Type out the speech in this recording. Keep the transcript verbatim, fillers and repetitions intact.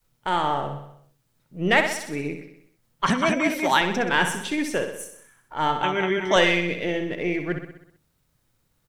Uh, next week, I'm going to be flying to Massachusetts. Um, I'm going to be playing in a